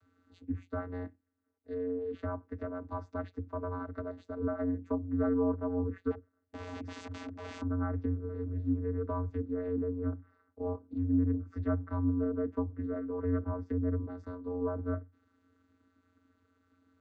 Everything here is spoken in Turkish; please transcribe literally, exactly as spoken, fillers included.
iki üç tane e, şey yaptık, hemen paslaştık falan arkadaşlarla. Yani çok güzel bir ortam oluştu. Herkes böyle müziği veriyor, dans ediyor, eğleniyor. O İzmir'in sıcakkanlılığı da çok güzeldi. Oraya tavsiye ederim ben sana, doğularda